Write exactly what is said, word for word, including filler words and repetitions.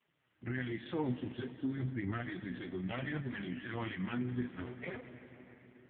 Realizó sus estudios primarios y secundarios en el Liceo Alemán de San Pedro.